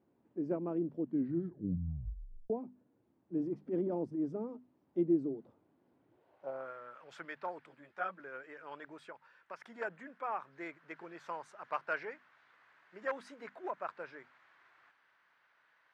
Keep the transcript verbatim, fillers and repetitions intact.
les aires marines protégées, on les expériences des uns et des autres. Euh, en se mettant autour d'une table et en négociant. Parce qu'il y a d'une part des, des connaissances à partager, mais il y a aussi des coûts à partager.